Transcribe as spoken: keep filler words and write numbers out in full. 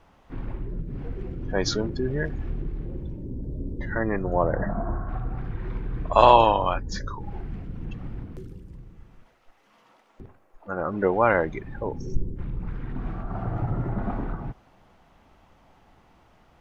Can I swim through here? Turn in water. Oh, that's cool. When I'm underwater, I get health.